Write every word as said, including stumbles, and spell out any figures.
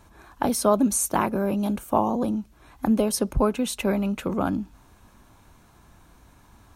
I saw them staggering and falling, and their supporters turning to run.